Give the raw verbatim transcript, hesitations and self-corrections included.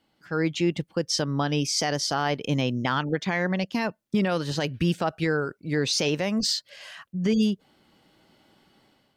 encourage you to put some money set aside in a non-retirement account, you know, just like beef up your, your savings. The